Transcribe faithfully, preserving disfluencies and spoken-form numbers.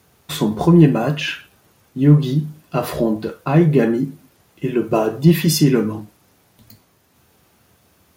Pour son premier match, Yugi affronte Aigami et le bat difficilement.